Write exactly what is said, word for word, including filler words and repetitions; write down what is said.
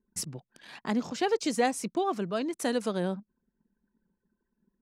בו. אני חושבת שזה הסיפור, אבל בואי נצא לברר.